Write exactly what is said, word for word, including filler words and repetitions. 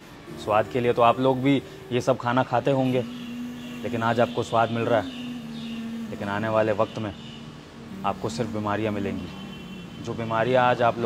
स्वाद के लिए तो आप लोग भी ये सब खाना खाते होंगे, लेकिन आज आपको स्वाद मिल रहा है, लेकिन आने वाले वक्त में आपको सिर्फ बीमारियां मिलेंगी। जो बीमारियां आज आप